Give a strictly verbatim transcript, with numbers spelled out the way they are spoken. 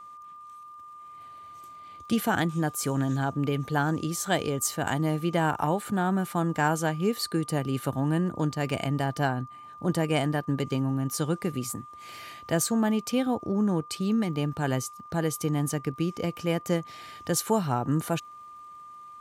Die Vereinten Nationen haben den Plan Israels für eine Wiederaufnahme von Gaza-Hilfsgüterlieferungen unter geänderter, unter geänderten Bedingungen zurückgewiesen. Das humanitäre UNO-Team in dem Paläst- Palästinensergebiet erklärte, das Vorhaben